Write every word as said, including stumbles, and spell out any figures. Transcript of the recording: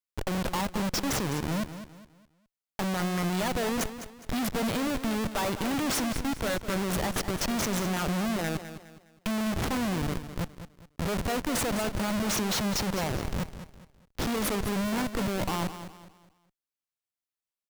and authenticity. Among many others, he's been interviewed by Anderson Cooper for his expertise as a mountaineer and finally, the focus of our conversation today. He is a remarkable author.